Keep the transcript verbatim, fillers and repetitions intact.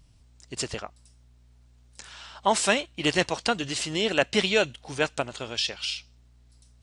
et cetera. Enfin, il est important de définir la période couverte par notre recherche.